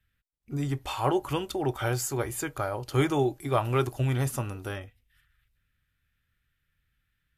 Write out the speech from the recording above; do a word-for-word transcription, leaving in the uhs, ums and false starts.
근데 이게 바로 그런 쪽으로 갈 수가 있을까요? 저희도 이거 안 그래도 고민을 했었는데.